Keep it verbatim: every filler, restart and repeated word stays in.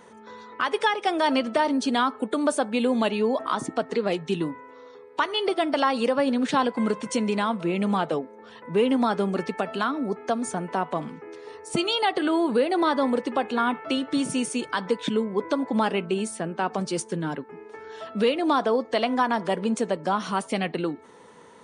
అధికారికంగా నిర్ధారించిన కుటుంబ సభ్యులు మరియు ఆసుపత్రి వైద్యులు. పన్నెండు గంటల ఇరవై నిమిషాలకు మృతి చెందిన వేణుమాధవ్. వేణుమాధవ్ మృతి పట్ల ఉత్తమ్ సంతాపం. సినీ నటులు వేణుమాధవ్ మృతి పట్ల టీపీసీసీ అధ్యక్షులు ఉత్తమ్ కుమార్ రెడ్డి సంతాపం చేస్తున్నారు. వేణుమాధవ్ తెలంగాణ గర్వించదగ్గ హాస్య నటులు.